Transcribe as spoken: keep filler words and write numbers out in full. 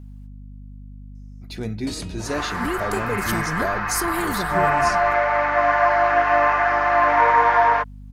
to induce possession by one of these gods or spirits.